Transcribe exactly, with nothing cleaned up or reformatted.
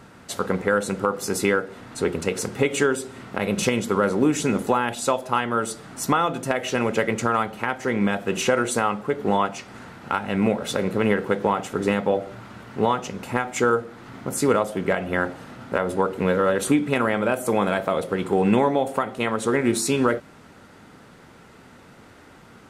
for comparison purposes here, so we can take some pictures, and I can change the resolution, the flash, self-timers, smile detection, which I can turn on, capturing method, shutter sound, quick launch, uh, and more. So I can come in here to quick launch, for example, launch and capture. Let's see what else we've got in here that I was working with earlier. Sweep panorama, that's the one that I thought was pretty cool. Normal front camera, so we're going to do scene rec